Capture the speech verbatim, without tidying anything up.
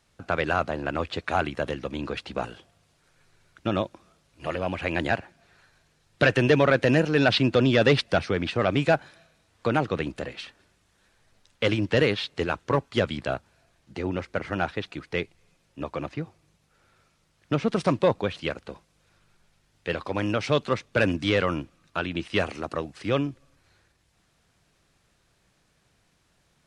velada en la noche cálida del domingo estival. No, no, no le vamos a engañar. Pretendemos retenerle en la sintonía de esta, su emisora amiga, con algo de interés. El interés de la propia vida de unos personajes que usted no conoció. Nosotros tampoco, es cierto. Pero como en nosotros prendieron al iniciar la producción...